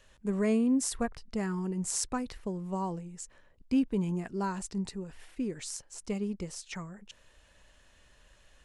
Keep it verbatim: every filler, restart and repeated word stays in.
The rain swept down in spiteful volleys, deepening at last into a fierce, steady discharge.